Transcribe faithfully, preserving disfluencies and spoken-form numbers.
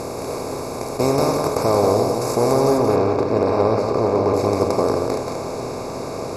Enoch Powell formerly lived in a house overlooking the park.